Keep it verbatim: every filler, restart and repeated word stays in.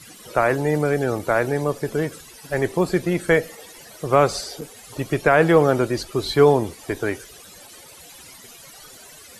Teilnehmerinnen und Teilnehmer betrifft, eine positive, was die Beteiligung an der Diskussion betrifft.